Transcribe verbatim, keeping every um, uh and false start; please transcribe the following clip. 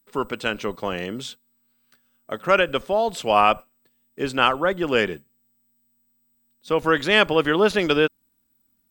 for potential claims, a credit default swap is not regulated. So, for example, if you're listening to this